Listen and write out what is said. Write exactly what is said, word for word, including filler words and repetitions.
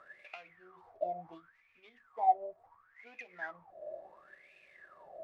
are used in the Nissan Judeman